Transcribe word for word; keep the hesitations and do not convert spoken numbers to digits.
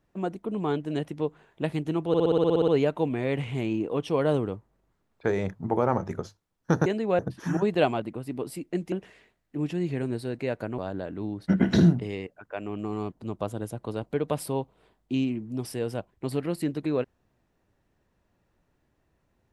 Dramático nomás, ¿entendés? Tipo, la gente no pod- podía comer y ocho horas duró. Sí, un poco dramáticos. Entiendo igual, muy dramáticos. Tipo, sí, entiendo. Muchos dijeron eso de que acá no va la luz, eh, acá no, no, no, no pasan esas cosas, pero pasó y no sé, o sea, nosotros siento que igual